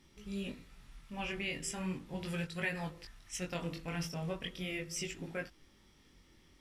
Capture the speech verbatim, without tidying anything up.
И може би съм удовлетворена от световното първенство, въпреки всичко, което